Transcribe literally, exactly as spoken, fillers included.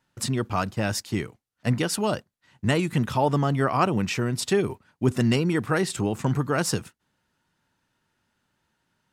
It's in your podcast queue. And guess what? Now you can call them on your auto insurance too with the Name Your Price tool from Progressive.